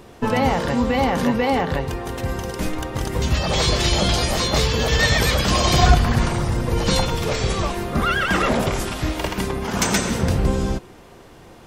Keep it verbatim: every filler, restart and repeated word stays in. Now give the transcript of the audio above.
Ouvert, ouvert, ouvert.